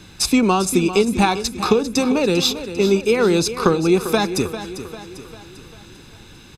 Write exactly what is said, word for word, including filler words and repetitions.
next few months, the impact could diminish in the areas currently affected.